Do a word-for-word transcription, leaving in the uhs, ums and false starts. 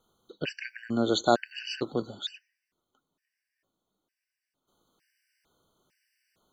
es està degudes.